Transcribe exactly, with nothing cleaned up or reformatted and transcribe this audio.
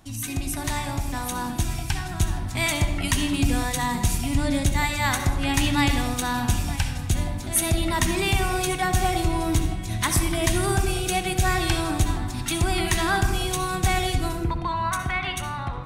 You see me so like your flower. Hey, you give me dollars, you know the tire, you be my lover. Said in a billion, you the very one. As you they do me, they be carry on. The way you love me, one very good.